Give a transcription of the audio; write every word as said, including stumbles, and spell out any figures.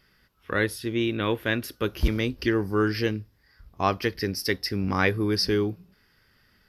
For I C V, no offense, but can you make your version object and stick to my who is who?